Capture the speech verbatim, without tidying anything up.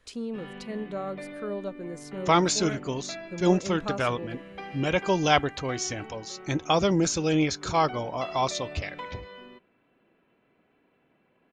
Team of ten dogs curled up in the snow. Pharmaceuticals, film for development, medical laboratory samples, and other miscellaneous cargo are also carried.